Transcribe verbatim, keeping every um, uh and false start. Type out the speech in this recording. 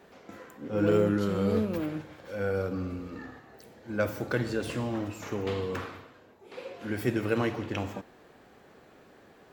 Euh, le, le, euh, la focalisation sur euh, le fait de vraiment écouter l'enfant.